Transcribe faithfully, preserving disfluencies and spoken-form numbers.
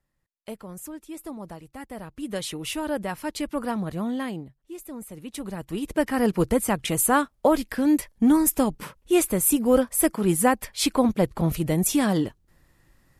eConsult este o modalitate rapidă și ușoară de a face programări online. Este un serviciu gratuit pe care îl puteți accesa oricând, non-stop. Este sigur, securizat și complet confidențial.